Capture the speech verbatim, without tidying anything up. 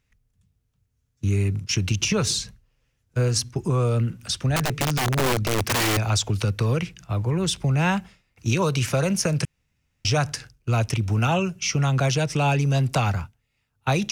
E judicios. Spunea de pildă unul dintre ascultători, acolo spunea, e o diferență între un angajat la tribunal și un angajat la alimentara. Aici